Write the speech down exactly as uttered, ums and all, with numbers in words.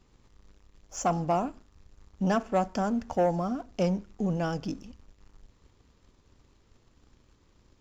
Sambar, Navratan Korma and Unagi.